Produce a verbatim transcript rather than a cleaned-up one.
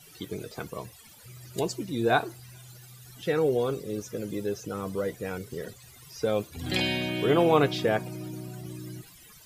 keeping the tempo. Once we do that, channel one is going to be this knob right down here. So we're going to want to check